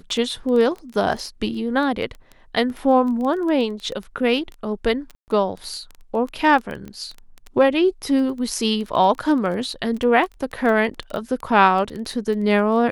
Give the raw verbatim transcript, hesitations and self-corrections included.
structures will thus be united and form one range of great open gulfs or caverns, ready to receive all comers and direct the current of the crowd into the narrower